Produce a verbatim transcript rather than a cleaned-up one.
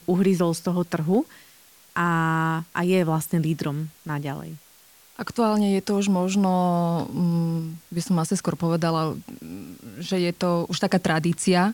uhryzol z toho trhu a, a je vlastne lídrom naďalej. Aktuálne je to už možno, by som asi skôr povedala, že je to už taká tradícia,